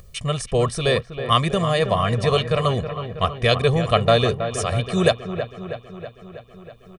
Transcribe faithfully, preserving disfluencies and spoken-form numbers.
Professional സ്പോർട്സിലെ അമിതമായ വാണിജ്യവൽക്കരണവും അത്യാഗ്രഹവും കണ്ടാല് സഹിക്കൂല.